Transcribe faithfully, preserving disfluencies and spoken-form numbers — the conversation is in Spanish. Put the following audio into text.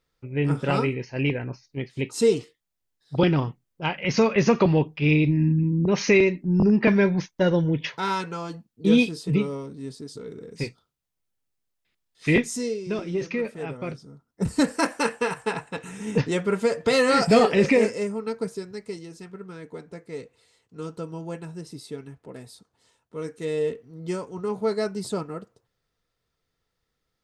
de entrada y Ajá. de salida, no sé si me explico. Sí. Bueno, ah, eso, eso como que, no sé, nunca me ha gustado mucho. Ah, no, yo sí, Y sí di- lo, yo sí soy de eso. sí, ¿sí? No, Sí, y es yo que prefiero aparte, eso. Yo prefiero, pero no, eh, es eh, que, eh, es una cuestión de que yo siempre me doy cuenta que no tomo buenas decisiones por eso. Porque yo, uno juega Dishonored